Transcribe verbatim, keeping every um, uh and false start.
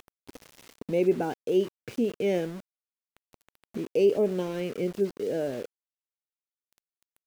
maybe about eight p m eight or nine, enters uh,